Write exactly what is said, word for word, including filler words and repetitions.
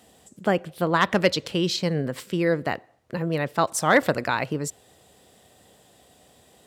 like the lack of education, the fear of that. I mean, I felt sorry for the guy. He was